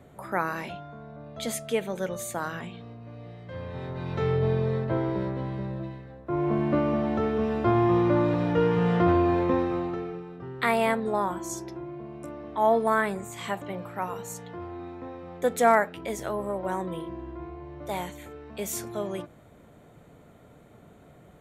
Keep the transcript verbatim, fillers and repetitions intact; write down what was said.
cry, just give a little sigh. I am lost. All lines have been crossed. The dark is overwhelming. Death is slowly